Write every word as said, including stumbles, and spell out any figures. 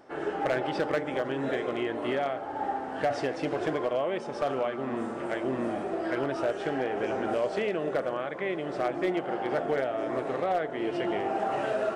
Franquicia prácticamente con identidad casi al cien por ciento cordobesa, salvo algún, algún, alguna excepción de, de los mendocinos, un catamarqueño, un salteño, pero que ya juega nuestro rugby, yo sé que